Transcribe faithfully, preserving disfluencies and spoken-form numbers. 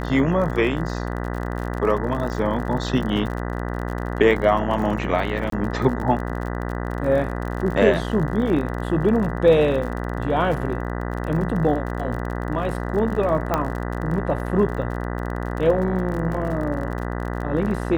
que uma vez, por alguma razão, eu consegui pegar uma mão de lá e era muito bom. É, porque é. subir, subir num pé de árvore é muito bom, mas quando ela tá com muita fruta, é uma... além de ser